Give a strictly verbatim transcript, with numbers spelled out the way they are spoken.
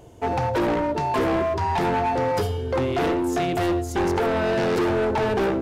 The itsy bitsy spider went up